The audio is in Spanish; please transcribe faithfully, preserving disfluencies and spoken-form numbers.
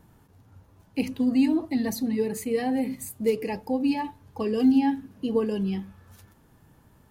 Estudió en las universidades de Cracovia, Colonia y Bolonia.